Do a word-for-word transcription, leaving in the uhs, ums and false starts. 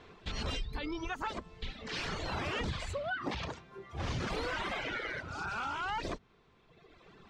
絶対に逃がさん。えっそわっ。あー